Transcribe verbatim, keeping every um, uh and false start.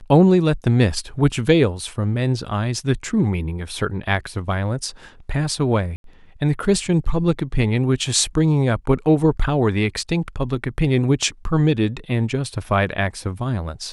Only let the mist, which veils from men's eyes the true meaning of certain acts of violence, pass away, and the Christian public opinion which is springing up would overpower the extinct public opinion which permitted and justified acts of violence.